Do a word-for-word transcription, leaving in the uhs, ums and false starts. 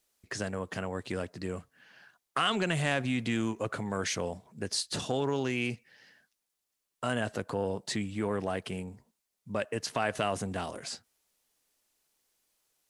because I know what kind of work you like to do. I'm going to have you do a commercial that's totally unethical to your liking, but it's five thousand dollars.